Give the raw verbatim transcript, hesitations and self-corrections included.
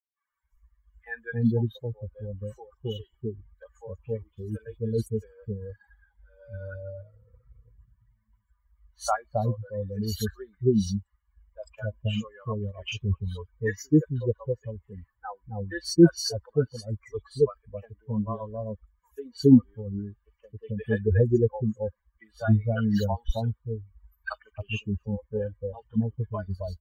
and there is, and there is also for the four K. The four K is the latest uh, uh, site or the latest screen that can show your application mode. This is the total thing. Now, this as simple as it looks, but it can do a lot of things for you. It can take the heavy lifting of designing the responsive application for the multiple devices.